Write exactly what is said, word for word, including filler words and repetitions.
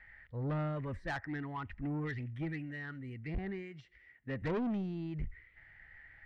love of Sacramento entrepreneurs and giving them the advantage that they need